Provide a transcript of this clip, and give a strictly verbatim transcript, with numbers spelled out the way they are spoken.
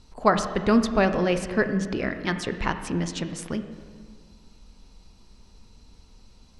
Of course, but don't spoil the lace curtains, dear, answered Patsy mischievously.